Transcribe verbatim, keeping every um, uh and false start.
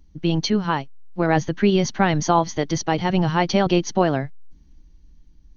being too high, whereas the Prius Prime solves that despite having a high tailgate spoiler.